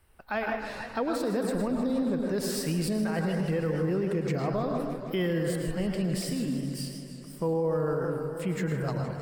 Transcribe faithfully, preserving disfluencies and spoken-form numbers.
I, I will say that's one thing that this season I think did a really good job of, is planting seeds for future development.